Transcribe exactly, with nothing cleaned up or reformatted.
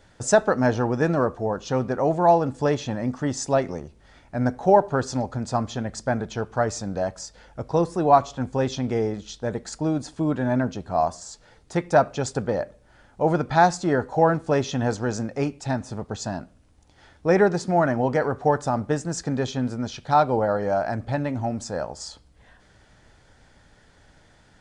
A separate measure within the report showed that overall inflation increased slightly, and the core personal consumption expenditure price index, a closely watched inflation gauge that excludes food and energy costs, ticked up just a bit. Over the past year, core inflation has risen eight tenths of a percent. Later this morning, we'll get reports on business conditions in the Chicago area and pending home sales.